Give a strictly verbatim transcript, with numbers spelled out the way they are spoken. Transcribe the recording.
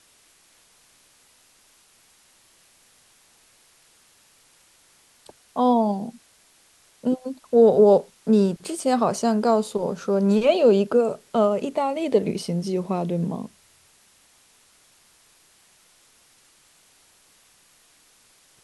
哦，嗯，我我你之前好像告诉我说你也有一个呃意大利的旅行计划，对吗？